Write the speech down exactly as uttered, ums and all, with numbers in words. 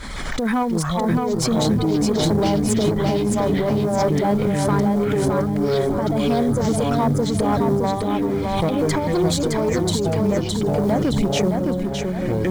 Their homes call the attention to the beautiful landscape hanging on one wall, done in fine form by the hands of his accomplished daughter-in-law, and he told them a story or two to connect to another picture, another picture.